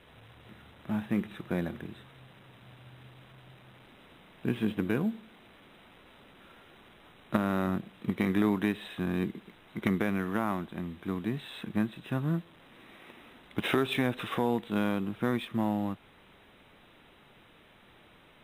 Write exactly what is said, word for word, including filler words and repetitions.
But I think it's okay like this. This is the bill. Uh, you can glue this, uh, you can bend it around and glue this against each other. But first you have to fold uh, the very small